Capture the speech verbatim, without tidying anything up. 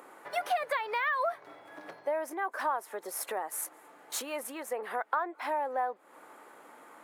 You can't die now! There is no cause for distress. She is using her unparalleled